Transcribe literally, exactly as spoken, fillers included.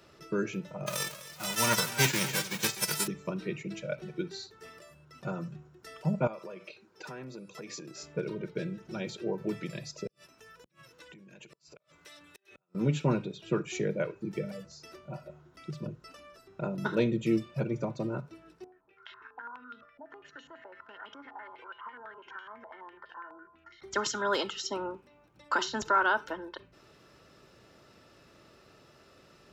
version of uh, one of our Patreon chats. We just had a really fun Patreon chat, and it was um, all about like times and places that it would have been nice or would be nice to do magical stuff. And we just wanted to sort of share that with you guys uh, this month. Um, Lane, did you have any thoughts on that? Um, nothing specific, but I did. I had a really good time, and um, there were some really interesting questions brought up, and